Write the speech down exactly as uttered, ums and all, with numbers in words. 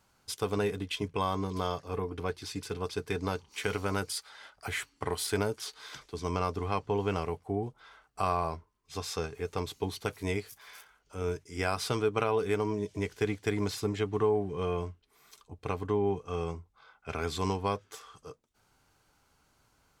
stavený ediční plán na rok dva tisíce dvacet jedna červenec až prosinec, to znamená druhá polovina roku a zase je tam spousta knih. Já jsem vybral jenom některý, který myslím, že budou opravdu rezonovat